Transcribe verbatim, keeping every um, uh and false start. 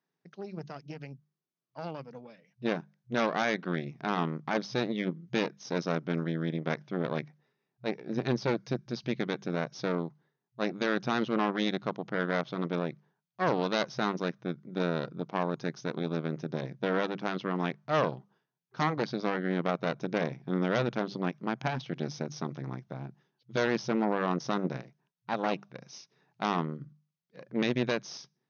quickly without giving all of it away. Yeah, no, I agree. Um, I've sent you bits as I've been rereading back through it, like, like, and so to to speak a bit to that, so like there are times when I'll read a couple paragraphs and I'll be like, oh, well, that sounds like the the the politics that we live in today. There are other times where I'm like, oh, Congress is arguing about that today, and there are other times I'm like, my pastor just said something like that, very similar on Sunday. I like this. Um, maybe that's